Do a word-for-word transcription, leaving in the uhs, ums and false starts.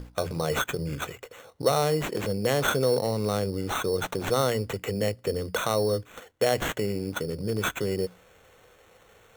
of Meister Music. Rise is a national online resource designed to connect and empower backstage and administrative